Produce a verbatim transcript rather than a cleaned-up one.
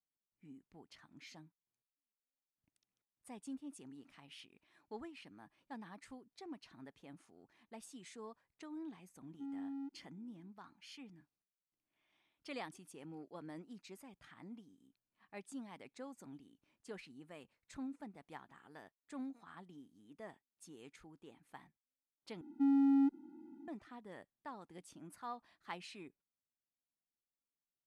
语不成声。在今天节目一开始，我为什么要拿出这么长的篇幅来细说周恩来总理的陈年往事呢？这两期节目我们一直在谈礼，而敬爱的周总理就是一位充分地表达了中华礼仪的杰出典范。正论他的道德情操还是